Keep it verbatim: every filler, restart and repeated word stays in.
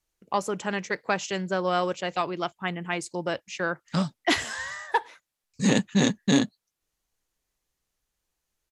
Also, ton of trick questions, lol, which I thought we left behind in high school, but sure.